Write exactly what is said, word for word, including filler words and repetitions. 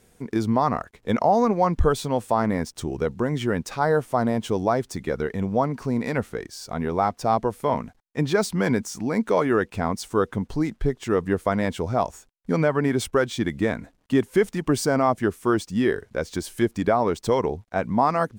is Monarch, an all-in-one personal finance tool that brings your entire financial life together in one clean interface on your laptop or phone. In just minutes, link all your accounts for a complete picture of your financial health. You'll never need a spreadsheet again. Get fifty percent off your first year, that's just fifty dollars total, at monarch